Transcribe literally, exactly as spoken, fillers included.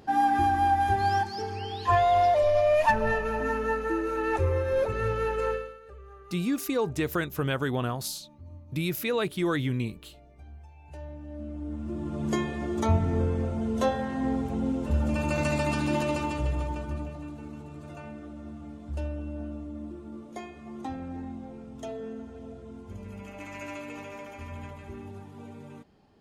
Do you feel different from everyone else? Do you feel like you are unique?